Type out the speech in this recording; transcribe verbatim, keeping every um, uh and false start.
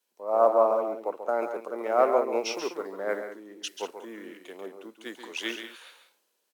brava, importante premiarlo, non solo per i meriti sportivi che noi tutti così